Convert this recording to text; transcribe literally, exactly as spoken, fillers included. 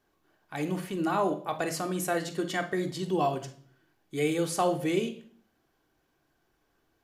Aí no final apareceu uma mensagem de que eu tinha perdido o áudio. E aí eu salvei.